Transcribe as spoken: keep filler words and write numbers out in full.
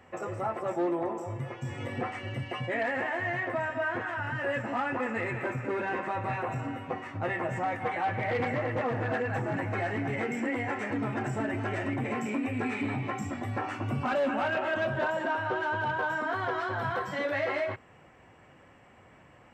सब साफ साफ बोलो। हे बाबा अरे भांगने कस्तूरा बाबा, अरे नशा किया गहरी है जो अरे नशा किया रे गहरी ने अगर बाबा नशा किया रे गहरी, अरे भर भर चला